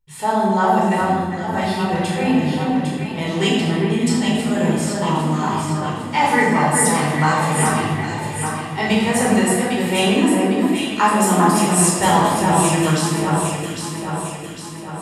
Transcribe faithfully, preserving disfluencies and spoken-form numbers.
Fell in love with them, but he betrayed me and leaked my intimate photos online. Everyone started laughing at me. And because of this fame, I was almost expelled from the university.